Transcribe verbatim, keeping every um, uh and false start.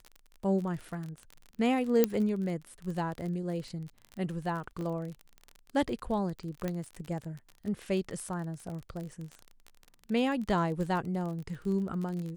O my friends, may I live in your midst without emulation and without glory. Let equality bring us together, and fate assign us our places. May I die without knowing to whom among you